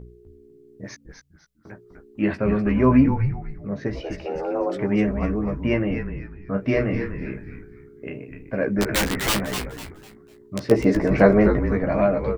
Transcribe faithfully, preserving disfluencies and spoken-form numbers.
Es, es, es, y hasta donde yo vi, no sé si es que, que bien o alguno tiene, no tiene eh, eh, tra- de tradición ahí. No sé si es que realmente fue grabada